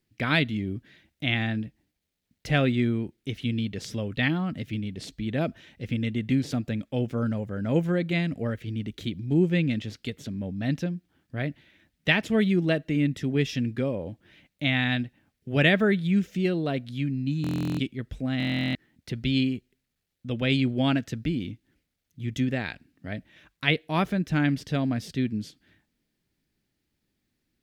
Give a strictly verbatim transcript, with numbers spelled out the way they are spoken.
guide you and tell you if you need to slow down, if you need to speed up, if you need to do something over and over and over again, or if you need to keep moving and just get some momentum, right? That's where you let the intuition go. And whatever you feel like you need to get your plan to be the way you want it to be, you do that, right? I oftentimes tell my students,